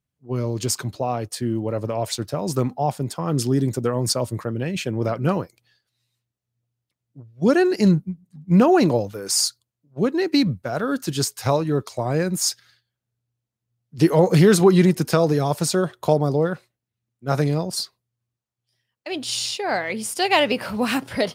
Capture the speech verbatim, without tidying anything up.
will just comply to whatever the officer tells them, oftentimes leading to their own self-incrimination without knowing. Wouldn't, in knowing all this, wouldn't it be better to just tell your clients, the oh, here's what you need to tell the officer, call my lawyer, nothing else? I mean, sure, you still got to be cooperative.